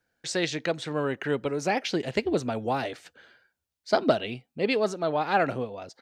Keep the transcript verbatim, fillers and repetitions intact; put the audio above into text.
conversation comes from a recruit, but it was actually I think it was my wife. Somebody, maybe it wasn't my wife. I don't know who it was.